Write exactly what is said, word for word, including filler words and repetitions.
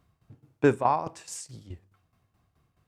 bewahrt sie.